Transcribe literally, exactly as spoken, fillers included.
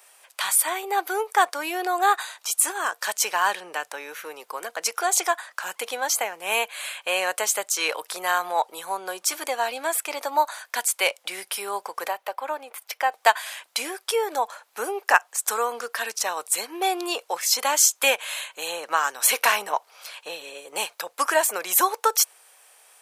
多彩な文化というのが実は価値があるんだというふうにこうなんか軸足が変わってきましたよね。えー、私たち沖縄も日本の一部ではありますけれども、かつて琉球王国だった頃に培った琉球の文化ストロングカルチャーを前面に押し出して、えーまあ、あの世界の、えーね、トップクラスのリゾート地